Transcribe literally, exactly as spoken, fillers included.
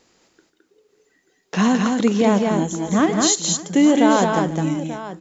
Как приятно знать, что ты рядом.